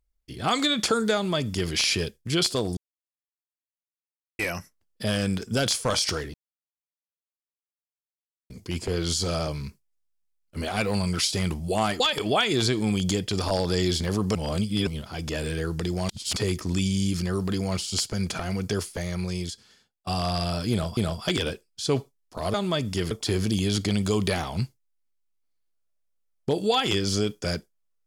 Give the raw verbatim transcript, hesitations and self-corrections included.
I'm going to turn down my give a shit just a little. Yeah. And that's frustrating. Because, um, I mean, I don't understand why. Why Why is it when we get to the holidays and everybody, well, you know, I get it. Everybody wants to take leave and everybody wants to spend time with their families. Uh, you know, you know, I get it. So product on my give activity is going to go down. But why is it that